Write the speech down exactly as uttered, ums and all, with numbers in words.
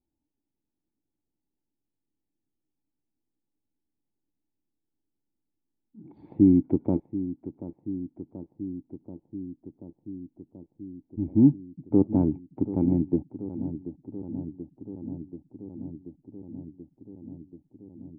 Sí, total, sí, total, sí, total, sí, total, sí, total, sí, total, sí, total, ujú, total, totalmente, totalmente, totalmente, totalmente, totalmente, totalmente, totalmente, totalmente, totalmente.